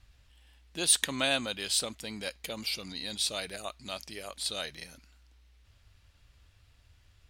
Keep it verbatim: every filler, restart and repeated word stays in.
This commandment is something that comes from the inside out, not the outside in.